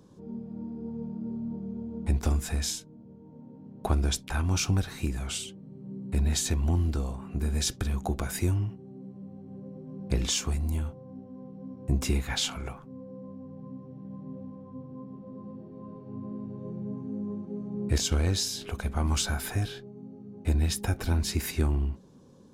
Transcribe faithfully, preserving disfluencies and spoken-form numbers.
Entonces, cuando estamos sumergidos en ese mundo de despreocupación, el sueño llega solo. Eso es lo que vamos a hacer en esta transición